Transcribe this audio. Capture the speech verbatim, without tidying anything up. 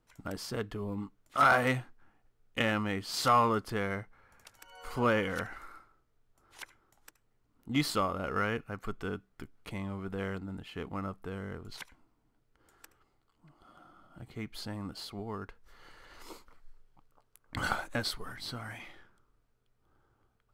I said to him, I am a solitaire player. You saw that, right? I put the, the king over there and then the shit went up there. It was... I keep saying the sword. S word, sorry.